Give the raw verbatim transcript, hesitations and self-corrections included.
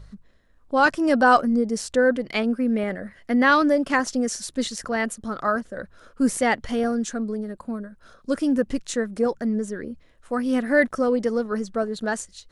walking about in a disturbed and angry manner, and now and then casting a suspicious glance upon Arthur, who sat pale and trembling in a corner, looking the picture of guilt and misery, for he had heard Chloe deliver his brother's message,